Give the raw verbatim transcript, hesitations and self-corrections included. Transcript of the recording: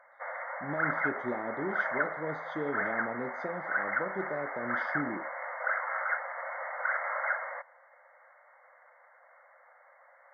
Manfred Hladyš wotrosće w Hermanecach a wopyta tam šulu.